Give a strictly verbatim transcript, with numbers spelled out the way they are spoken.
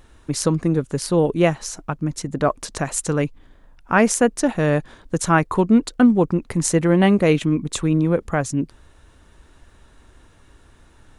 Something of the sort, yes, admitted the doctor testily. I said to her that I couldn't and wouldn't consider an engagement between you at present.